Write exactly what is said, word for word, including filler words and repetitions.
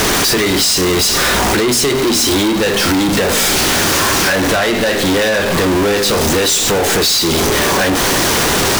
services, place it is he that readeth, and I that hear the words of this prophecy, and